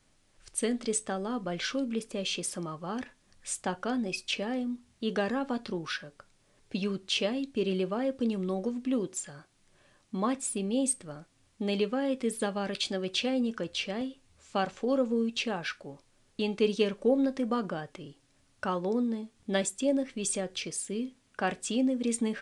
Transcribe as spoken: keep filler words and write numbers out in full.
В центре стола большой блестящий самовар, стаканы с чаем и гора ватрушек. Пьют чай, переливая понемногу в блюдца. Мать семейства наливает из заварочного чайника чай в фарфоровую чашку. Интерьер комнаты богатый. Колонны, на стенах висят часы, картины в резных